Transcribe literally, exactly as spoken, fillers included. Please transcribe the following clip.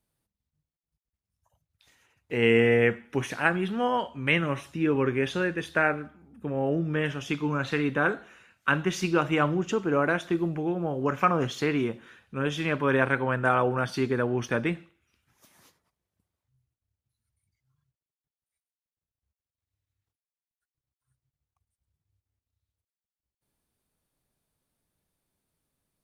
Eh, pues ahora mismo menos, tío, porque eso de estar como un mes o así con una serie y tal, antes sí que lo hacía mucho, pero ahora estoy un poco como huérfano de serie. No sé si me podrías recomendar alguna así que te guste a ti.